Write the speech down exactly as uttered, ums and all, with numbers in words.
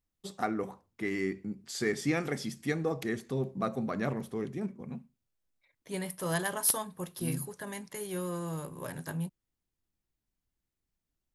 a los que se sigan resistiendo a que esto va a acompañarnos todo el tiempo, ¿no? Tienes toda la razón, porque Mm. justamente yo, bueno, también